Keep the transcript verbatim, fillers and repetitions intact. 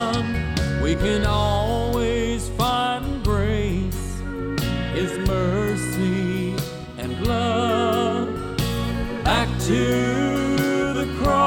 we can always find grace, His mercy and love. Back to